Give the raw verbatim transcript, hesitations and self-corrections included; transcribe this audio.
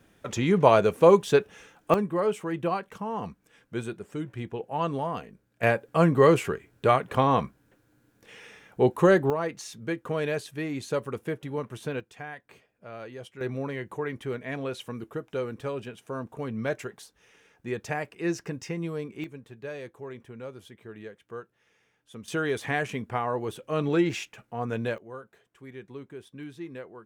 To you by the folks at ungrocery dot com. Visit the Food People online at ungrocery dot com. Well, Craig Wright's Bitcoin S V suffered a fifty-one percent attack uh, yesterday morning, according to an analyst from the crypto intelligence firm Coinmetrics. The attack is continuing even today, according to another security expert. Some serious hashing power was unleashed on the network, tweeted Lucas Nuzzi, network